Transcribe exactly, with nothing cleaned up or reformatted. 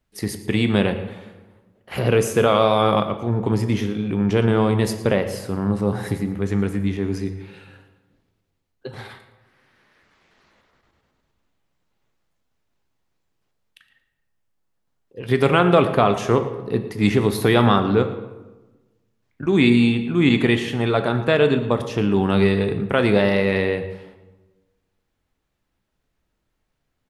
si esprimere, eh, resterà, appunto, come si dice, un genio inespresso, non lo so, mi sembra si dice così. Ritornando al calcio, eh, ti dicevo sto Yamal, lui, lui cresce nella cantera del Barcellona, che in pratica è